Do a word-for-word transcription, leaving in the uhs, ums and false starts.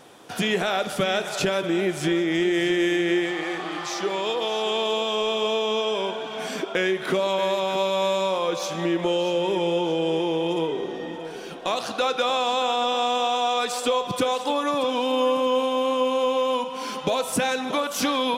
هر فتکنیزی شد ای کاش میمون آخ داداش صبح تا غروب با سنگ و چوب